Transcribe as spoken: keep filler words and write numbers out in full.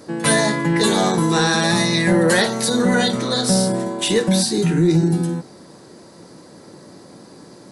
Back in all my wrecked and reckless gypsy dreams.